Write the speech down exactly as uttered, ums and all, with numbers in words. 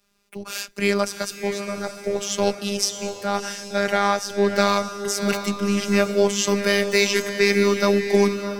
Tu prielaska spoznaná posol ispita, razvoda, smrti bližnje osobe, težak perioda u kod